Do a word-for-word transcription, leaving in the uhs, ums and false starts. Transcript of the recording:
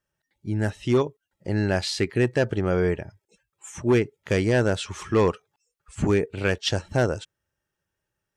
y nació en la secreta primavera. Fue callada su flor, fue rechazada